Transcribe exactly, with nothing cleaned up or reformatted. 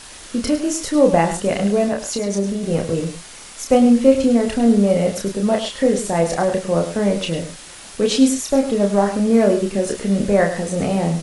He took his tool basket and went upstairs obediently, spending fifteen or twenty minutes with the much-criticized article of furniture, which he suspected of rocking merely because it couldn't bear Cousin Anne.